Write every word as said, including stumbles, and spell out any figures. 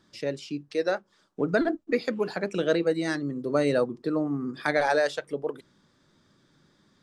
شال شيك كده. والبنات بيحبوا الحاجات الغريبة دي يعني، من دبي لو جبت لهم حاجة عليها شكل برج